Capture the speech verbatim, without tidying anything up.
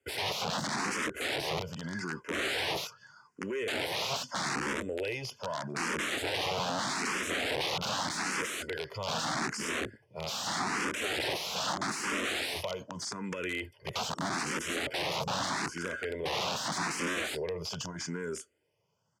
significant injury report with a malaise problem. Bigger complex. Uh, fight with somebody because he's not paying him, whatever the situation is.